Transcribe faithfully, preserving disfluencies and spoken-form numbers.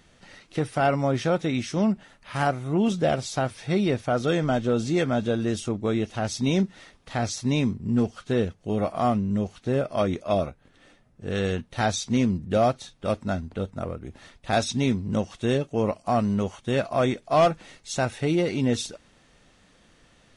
که فرمایشات ایشون هر روز در صفحه فضای مجازی مجله صبحگاهی تصنیم تصنیم نقطه قرآن نقطه آی آر تصنیم دات دات نه دات نباید تصنیم نقطه قرآن نقطه آی آر صفحه این است